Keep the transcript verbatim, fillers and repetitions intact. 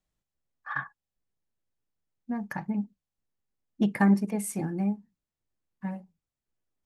なんかね、いい感じですよね。はい。